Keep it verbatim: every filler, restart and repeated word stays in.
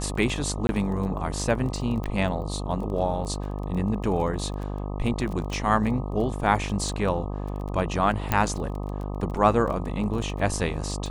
spacious living room are seventeen panels on the walls and in the doors, painted with charming, old-fashioned skill by John Hazlitt, the brother of the English essayist